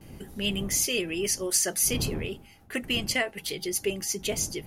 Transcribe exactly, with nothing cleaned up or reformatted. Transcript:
meaning series or subsidiary, could be interpreted as being suggestive